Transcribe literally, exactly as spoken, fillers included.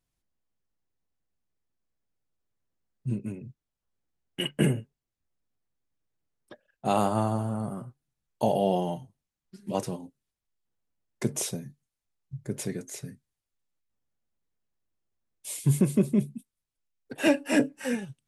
음, 음. 아, 어어, 맞아. 그치, 그치, 그치.